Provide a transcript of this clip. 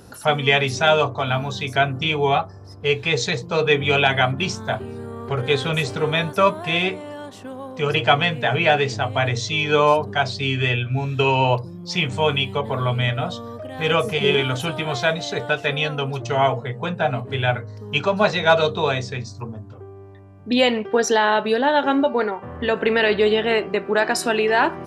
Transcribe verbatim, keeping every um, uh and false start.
familiarizados con la música antigua, eh, ¿qué es esto de violagambista? Porque es un instrumento que teóricamente había desaparecido casi del mundo sinfónico, por lo menos, pero que en los últimos años está teniendo mucho auge. Cuéntanos, Pilar, ¿y cómo has llegado tú a ese instrumento? Bien, pues la viola da gamba, bueno, lo primero, yo llegué de pura casualidad